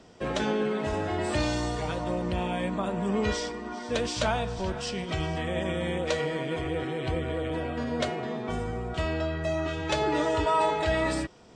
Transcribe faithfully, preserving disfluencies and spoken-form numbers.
Adonai মানুষ দেশায় পচিনে